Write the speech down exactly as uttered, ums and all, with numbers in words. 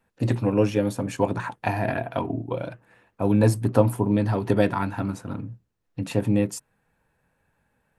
في تكنولوجيا مثلا مش واخدة حقها، او او الناس بتنفر منها وتبعد عنها مثلا؟ انت شايف ان هي تس-